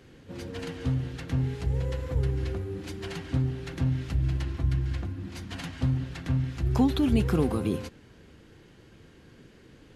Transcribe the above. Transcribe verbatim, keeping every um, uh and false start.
Kulturni krugovi.